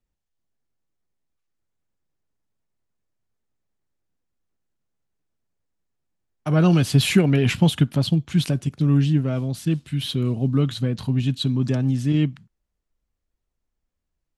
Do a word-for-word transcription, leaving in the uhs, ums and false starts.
Ah bah non, mais c'est sûr, mais je pense que de toute façon, plus la technologie va avancer, plus euh, Roblox va être obligé de se moderniser.